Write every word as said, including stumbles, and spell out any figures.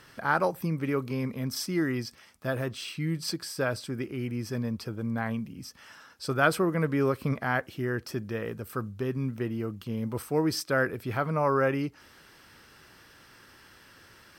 adult-themed video game and series that had huge success through the eighties and into the nineties. So that's what we're going to be looking at here today, the Forbidden Video Game. Before we start, if you haven't already,